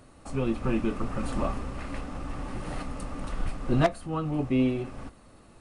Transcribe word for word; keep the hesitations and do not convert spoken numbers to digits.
Stability is pretty good for Prince Fluff. The next one will be